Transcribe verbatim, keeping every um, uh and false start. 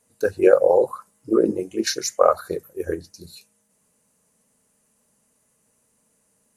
daher auch nur in englischer Sprache erhältlich.